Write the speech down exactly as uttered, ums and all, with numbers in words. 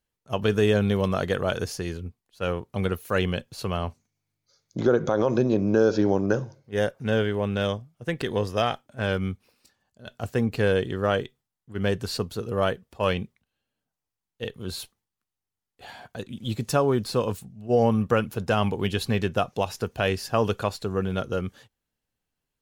I'll be the only one that I get right this season. So I'm going to frame it somehow. You got it bang on, didn't you? Nervy one nil. Yeah, nervy one nil. I think it was that. Um, I think uh, you're right. We made the subs at the right point. It was... You could tell we'd sort of worn Brentford down, but we just needed that blast of pace. Helder Costa running at them.